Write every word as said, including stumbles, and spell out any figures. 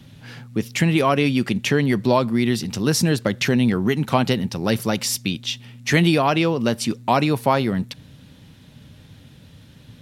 With Trinity Audio, you can turn your blog readers into listeners by turning your written content into lifelike speech. Trinity Audio lets you audioify your entire